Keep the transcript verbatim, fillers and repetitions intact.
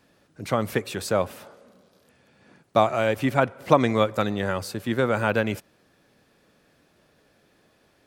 and try and fix yourself. But uh, if you've had plumbing work done in your house, if you've ever had any